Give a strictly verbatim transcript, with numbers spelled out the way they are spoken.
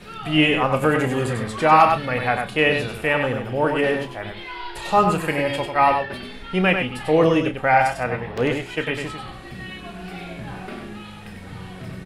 be on the verge of losing his job. He might have kids, a family, and a mortgage, and tons of financial problems. He might be totally depressed, having relationship issues.